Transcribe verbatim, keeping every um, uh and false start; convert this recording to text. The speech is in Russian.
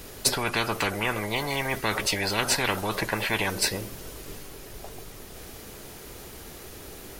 Приветствует этот обмен мнениями по активизации работы Конференции.